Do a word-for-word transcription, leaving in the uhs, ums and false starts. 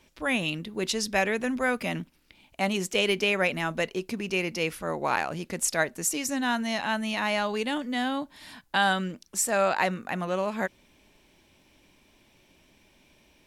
sprained, which is better than broken. And he's day-to-day right now, but it could be day-to-day for a while. He could start the season on the on the I L. We don't know. Um, so I'm I'm a little hard.